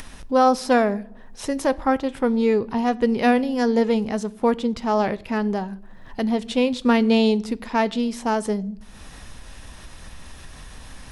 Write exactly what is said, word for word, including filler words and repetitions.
Well, sir, since I parted from you, I have been earning a living as a fortune-teller at Kanda, and have changed my name to Kaji Sazin.